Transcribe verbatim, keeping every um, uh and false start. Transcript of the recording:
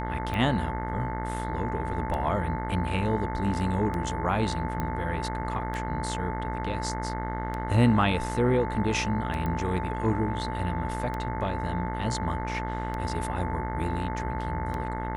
I can, however, float over the bar and inhale the pleasing odors arising from the various concoctions served to the guests. And in my ethereal condition, I enjoy the odors and am affected by them as much as if I were really drinking the liquid.